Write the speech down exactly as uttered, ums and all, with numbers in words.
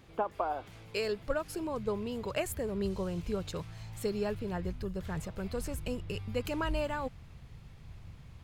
Tapas. El próximo domingo, este domingo veintiocho, sería el final del Tour de Francia. Pero entonces, ¿en, ¿de qué manera